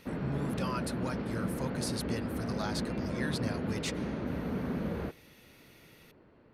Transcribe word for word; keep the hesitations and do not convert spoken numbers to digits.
moved on to what your focus has been for the last couple of years now, which